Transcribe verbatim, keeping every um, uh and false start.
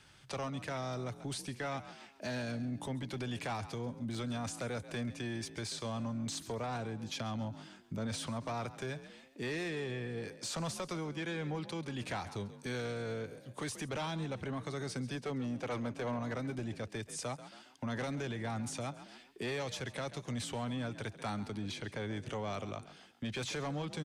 L'elettronica all'acustica è un compito delicato, bisogna stare attenti spesso a non sforare, diciamo, da nessuna parte, e sono stato, devo dire, molto delicato. Eh, questi brani, la prima cosa che ho sentito, mi trasmettevano una grande delicatezza, una grande eleganza, e ho cercato con i suoni altrettanto di cercare di trovarla. Mi piaceva molto